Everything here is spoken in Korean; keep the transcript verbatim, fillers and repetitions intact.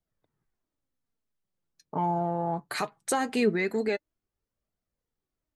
어, 갑자기 외국에,